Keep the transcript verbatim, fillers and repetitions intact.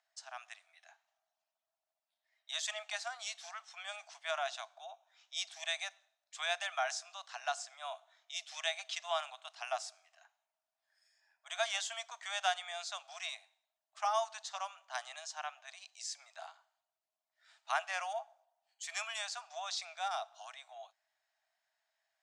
사람들입니다. 예수님께서는 이 둘을 분명히 구별하셨고 이 둘에게 줘야 될 말씀도 달랐으며 이 둘에게 기도하는 것도 달랐습니다. 우리가 예수 믿고 교회 다니면서 무리, 크라우드처럼 다니는 사람들이 있습니다. 반대로 주님을 위해서 무엇인가 버리고